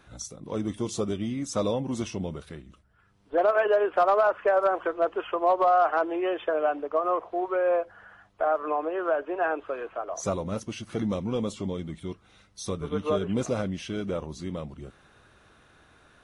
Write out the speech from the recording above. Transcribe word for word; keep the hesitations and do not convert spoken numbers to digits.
هستند. آقای دکتر صادقی سلام، روز شما بخیر. جناب حیدری سلام عرض کردم خدمت شما و همه شنوندگان خوب برنامه وزین همسایه. سلام. سلامت باشید. خیلی ممنونم از شما آقای دکتر صادقی که مثل همیشه در حوزه ماموریت